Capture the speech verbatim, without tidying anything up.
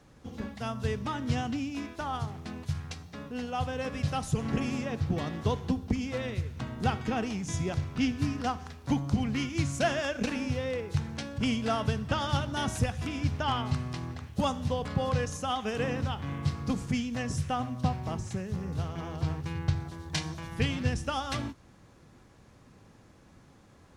De mañanita, la veredita sonríe cuando tu pie la acaricia y la cuculí se ríe y la ventana se agita cuando por esa vereda tu fina estampa pasea, fina estampa.